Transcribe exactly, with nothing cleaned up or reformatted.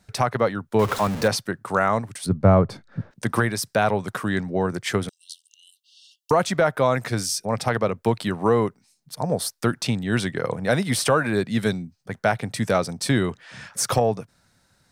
talk about your book On Desperate Ground, which was about the greatest battle of the Korean War, the Chosin. Brought you back on because I want to talk about a book you wrote. It's almost thirteen years ago. And I think you started it even like back in two thousand two. It's called